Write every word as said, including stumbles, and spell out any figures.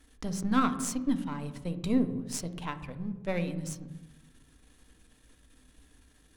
"Does not signify if they do," said Catherine, very innocent.